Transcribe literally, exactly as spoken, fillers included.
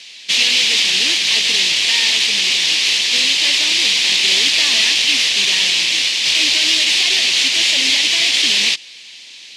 de salud acreditadas en el país. Clínicas Downey, acreditada, inspirada en ti. En tu aniversario de Éxito Celular cada acción